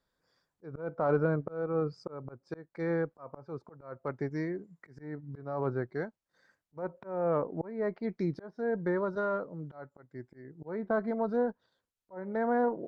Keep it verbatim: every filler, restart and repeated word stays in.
इधर तारे जमीन पर उस बच्चे के पापा से उसको डांट पड़ती थी किसी बिना वजह के। बट वही है कि टीचर से बेवजह डांट पड़ती थी, वही था कि मुझे पढ़ने में